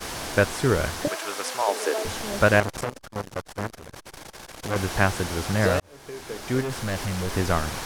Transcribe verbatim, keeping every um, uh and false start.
Bethsura, which was a small city, but at where the passage was narrow, Judas met him with his army.